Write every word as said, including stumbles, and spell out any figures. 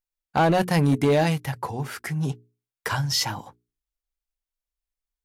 あなたに出会えた幸福に感謝を。